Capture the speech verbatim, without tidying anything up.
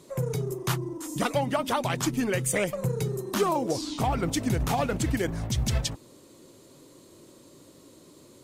Y'all on y'all can't buy chicken legs, eh? Yo, call them chicken it, call them chicken it.